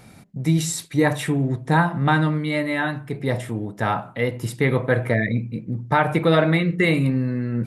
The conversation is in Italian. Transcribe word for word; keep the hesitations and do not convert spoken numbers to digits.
dispiaciuta, ma non mi è neanche piaciuta e ti spiego perché. In- in- particolarmente in